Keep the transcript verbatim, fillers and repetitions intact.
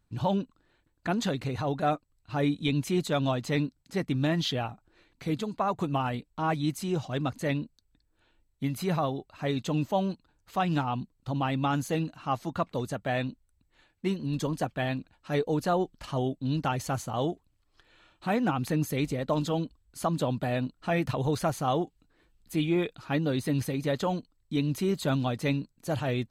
控，緊隨其後嘅係認知障礙症，即係 dementia， 其中包括埋阿爾茲海默症。然之後係中風、肺癌同埋慢性下呼吸道疾病。呢五種疾病係澳洲頭五大殺手。喺男性死者當中，心臟病係頭號殺手。至於喺女性死者中，認知障礙症則係